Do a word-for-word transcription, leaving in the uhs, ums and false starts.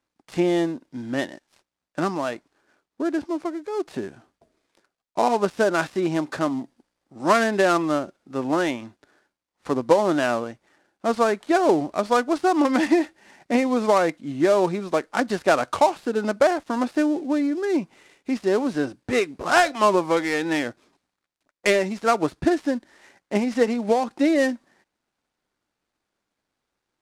ten minutes. And I'm like, where'd this motherfucker go to? All of a sudden, I see him come running down the, the lane for the bowling alley. I was like, yo, I was like, what's up, my man? And he was like, yo, he was like, I just got accosted in the bathroom. I said, what, what do you mean? He said, it was this big black motherfucker in there. And he said, I was pissing. And he said he walked in.